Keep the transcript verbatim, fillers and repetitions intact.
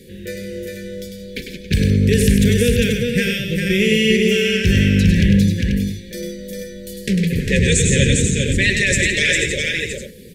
This is the rhythm of the big light. And this is a, this is a fantastic body.